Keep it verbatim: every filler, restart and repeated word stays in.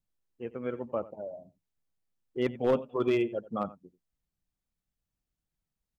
ये तो मेरे को पता है। ये बहुत बुरी घटना थी।